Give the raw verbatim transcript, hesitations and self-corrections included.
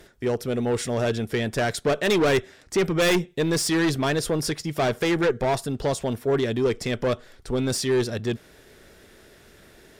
the ultimate emotional hedge in Fantax. But anyway, Tampa Bay in this series, minus one sixty-five favorite. Boston plus one forty. I do like Tampa to win this series. I did